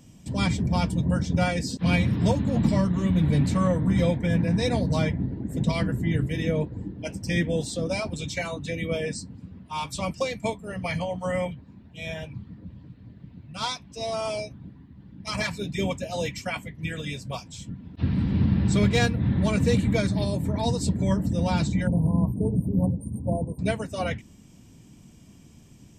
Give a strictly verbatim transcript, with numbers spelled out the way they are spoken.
Flashing pots with merchandise. My local card room in Ventura reopened, and they don't like photography or video at the tables, so that was a challenge anyways. Um, so I'm playing poker in my homeroom and not uh, not having to deal with the L A traffic nearly as much. So again, I want to thank you guys all for all the support for the last year and a half. thirty-three hundred subscribers. Never thought I could